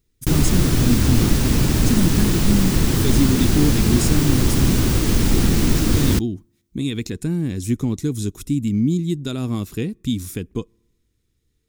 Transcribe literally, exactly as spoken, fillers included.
Faisiez-vous des cours avec vos sœurs? C'est bien beau. Mais avec le temps, à ce compte-là vous a coûté des milliers de dollars en frais, puis vous ne faites pas